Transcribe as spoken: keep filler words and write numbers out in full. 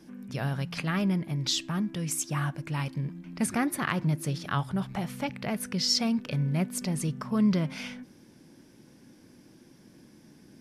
die eure Kleinen entspannt durchs Jahr begleiten. Das Ganze eignet sich auch noch perfekt als Geschenk in letzter Sekunde,